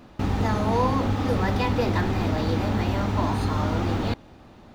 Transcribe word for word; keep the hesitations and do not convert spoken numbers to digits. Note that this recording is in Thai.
แล้วหรือว่าแกเปลี่ยนตำแหน่งอะไรได้ไหมขอเขาอะไรเงี้ย